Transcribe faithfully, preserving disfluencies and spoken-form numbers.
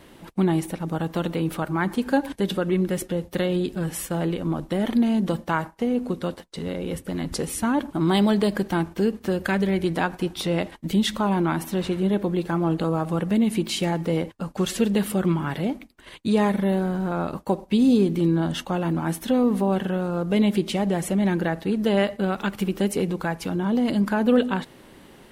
Una este laborator de informatică, deci vorbim despre trei săli moderne, dotate cu tot ce este necesar. Mai mult decât atât, cadrele didactice din școala noastră și din Republica Moldova vor beneficia de cursuri de formare, iar copiii din școala noastră vor beneficia de asemenea gratuit de activități educaționale în cadrul